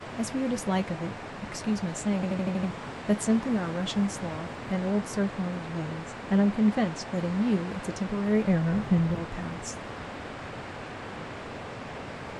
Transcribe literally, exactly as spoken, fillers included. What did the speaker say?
As for your dislike of it, excuse my saying, that's simply our Russian slaw and old Sir Thorn's ways, and I'm convinced that in you it's a temporary error and will pass.